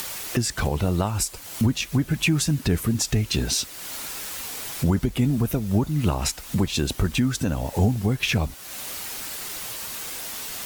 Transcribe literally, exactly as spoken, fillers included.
is called a last, which we produce in different stages. We begin with a wooden last, which is produced in our own workshop.